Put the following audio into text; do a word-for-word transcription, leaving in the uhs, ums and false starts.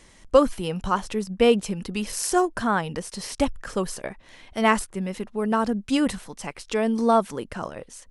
Both the impostors begged him to be so kind as to step closer, and asked him if it were not a beautiful texture and lovely colors.